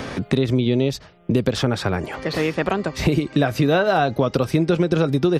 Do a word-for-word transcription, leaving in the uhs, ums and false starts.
tres millones de personas al año. Que se dice pronto. Sí, la ciudad a cuatrocientos metros de altitud